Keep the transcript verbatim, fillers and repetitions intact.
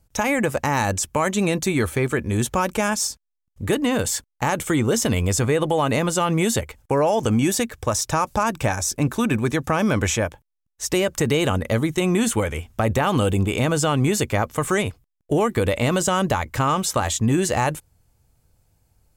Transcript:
Tired of ads barging into your favorite news podcasts? Good news. Ad-free listening is available on Amazon Music for all the music plus top podcasts included with your Prime membership. Stay up to date on everything newsworthy by downloading the Amazon Music app for free or go to amazon.com slash news ad.